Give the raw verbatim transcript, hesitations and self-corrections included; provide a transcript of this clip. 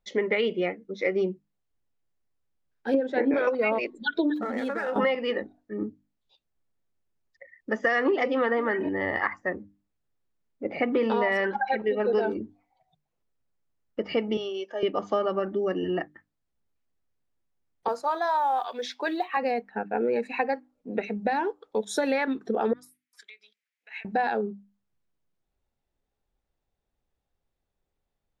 مش من بعيد يعني، مش قديم. هي مش قديمة أوي، اه بس برضه مش اه جديدة، يعتبر اه أغنية جديدة. مم. بس الأغاني القديمة دايما أحسن. بتحبي ال اه صراحة بتحبي بحب برضو كده. ال... بتحبي طيب أصالة برضو ولا لأ؟ أصالة مش كل حاجاتها فاهمة، يعني في حاجات بحبها وخصوصا اللي هي بتبقى مصري دي، بحبها أوي.